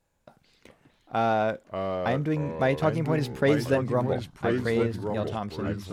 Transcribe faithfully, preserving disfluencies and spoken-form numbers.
Uh, uh, I'm doing, my talking uh, point is praise then grumble. I praised Neil Thompson.